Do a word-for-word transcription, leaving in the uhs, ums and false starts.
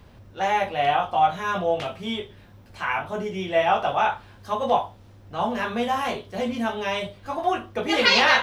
แรกแล้วตอนห้าโมงอ่ะพี่ถามเขาดีๆแล้วแต่ว่าเขาก็บอกน้องทำไม่ได้จะให้พี่ทำไงเขาก็พูดกับพี่อย่างเงี้ย